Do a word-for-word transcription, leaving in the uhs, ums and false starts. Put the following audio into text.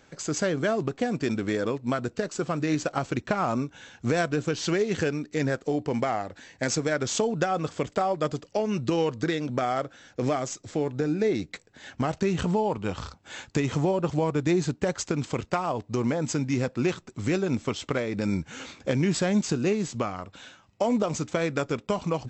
Ze zijn wel bekend in de wereld, maar de teksten van deze Afrikaan werden verzwegen in het openbaar. En ze werden zodanig vertaald dat het ondoordringbaar was voor de leek. Maar tegenwoordig, tegenwoordig worden deze teksten vertaald door mensen die het licht willen verspreiden. En nu zijn ze leesbaar. Ondanks het feit dat er toch nog